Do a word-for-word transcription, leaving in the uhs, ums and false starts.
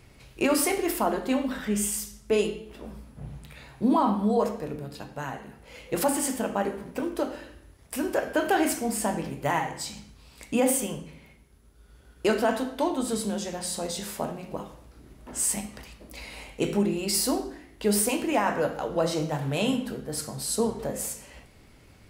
Eu sempre falo, eu tenho um respeito, um amor pelo meu trabalho. Eu faço esse trabalho com tanto, tanta, tanta responsabilidade. E assim, eu trato todos os meus girassóis de forma igual, sempre. E por isso que eu sempre abro o agendamento das consultas